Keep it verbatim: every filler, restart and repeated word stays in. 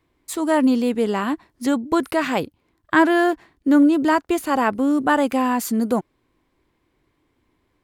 सुगारनि लेबेलआ जोबोद गाहाय आरो नोंनि ब्लाड प्रेसारआबो बारायगासिनो दं।